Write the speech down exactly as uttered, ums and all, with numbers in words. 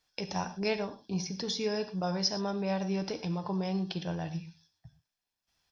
Eta, gero, instituzioek babesa eman behar diote emakumeen kirolari.